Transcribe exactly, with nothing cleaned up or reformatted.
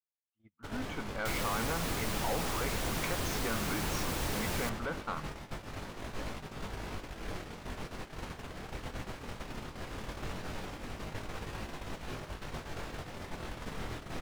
Die Blüten erscheinen in aufrechten Kätzchenwitzen mit den Blättern.